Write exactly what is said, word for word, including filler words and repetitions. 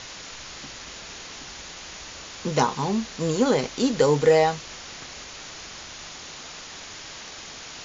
Да, милая и добрая.